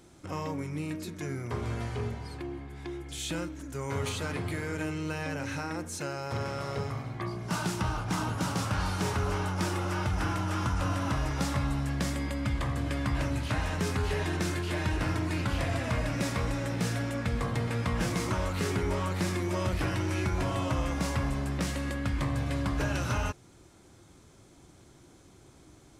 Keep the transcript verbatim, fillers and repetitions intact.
All we need to do is shut the door, shut it good and let our hearts out.